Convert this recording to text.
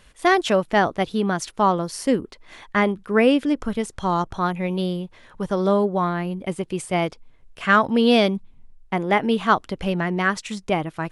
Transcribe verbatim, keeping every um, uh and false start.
Sancho felt that he must follow suit, and gravely put his paw upon her knee, with a low whine, as if he said, "Count me in, and let me help to pay my master's debt if I